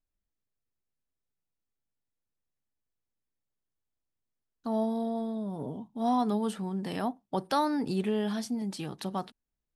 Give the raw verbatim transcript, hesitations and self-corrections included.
어, 와, 너무 좋은데요? 어떤 일을 하시는지 여쭤봐도.